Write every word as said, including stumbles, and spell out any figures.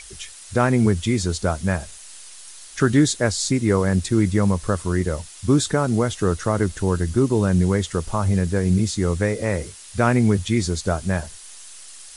dining with jesus dot net. Traduce este sitio en tu idioma preferido. Busca nuestro traductor de Google en nuestra página de inicio va, dining with jesus dot net.